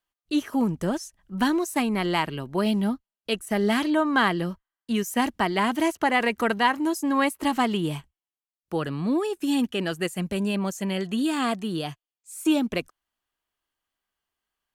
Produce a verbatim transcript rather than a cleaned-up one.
Y juntos vamos a inhalar lo bueno, exhalar lo malo y usar palabras para recordarnos nuestra valía. Por muy bien que nos desempeñemos en el día a día, siempre